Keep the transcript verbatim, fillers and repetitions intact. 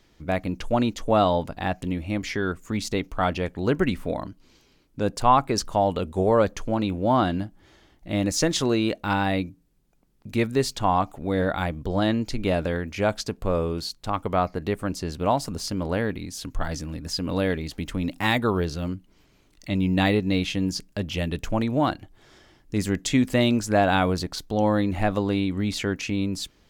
back in twenty twelve at the New Hampshire Free State Project Liberty Forum. The talk is called Agora twenty-one, and essentially I give this talk where I blend together, juxtapose, talk about the differences, but also the similarities, surprisingly, the similarities between agorism and United Nations Agenda twenty-one. These were two things that I was exploring heavily, researching,